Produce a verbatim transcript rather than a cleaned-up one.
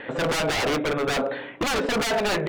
Reserve bank അറിയപ്പെടുന്നത്. ഈ reserve ബാങ്കിന്റെ